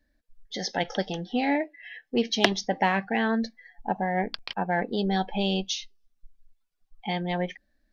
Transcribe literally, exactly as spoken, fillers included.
just by clicking here. We've changed the background of our of our email page, and now we've